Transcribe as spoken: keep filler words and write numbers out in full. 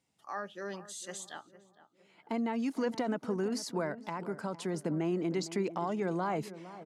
Arguing system. And now you've lived on the Palouse, where agriculture is the main industry, all your life.